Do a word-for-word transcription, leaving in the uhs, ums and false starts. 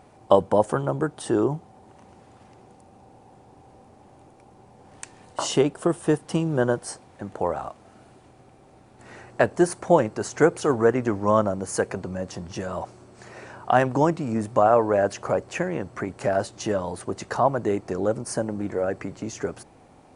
of buffer number two. Shake for fifteen minutes and pour out. At this point, the strips are ready to run on the second dimension gel. I am going to use Bio-Rad's Criterion precast gels, which accommodate the eleven centimeter I P G strips.